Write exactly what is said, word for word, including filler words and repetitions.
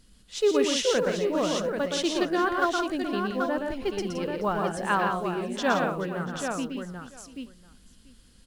She was sure they would, but she could not help thinking what a pity it was Alfie and Joe were not speaking.